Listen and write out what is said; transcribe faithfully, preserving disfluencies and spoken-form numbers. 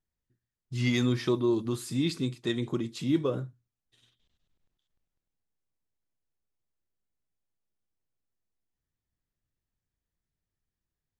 de ir no show do, do System que teve em Curitiba.